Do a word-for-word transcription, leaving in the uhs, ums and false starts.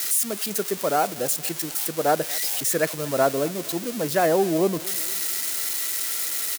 décima quinta temporada, décima quinta temporada que será comemorada lá em outubro, mas já é o ano